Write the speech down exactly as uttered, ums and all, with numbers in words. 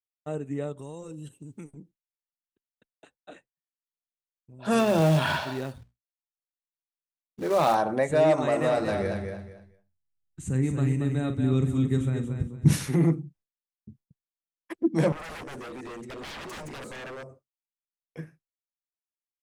मार दिया गोल। मार हाँ, दिया। देखो हारने का सही महीने मजा में अलग है। सही महीने में आप लिवरपूल के फैन हो। मैं चेंज कर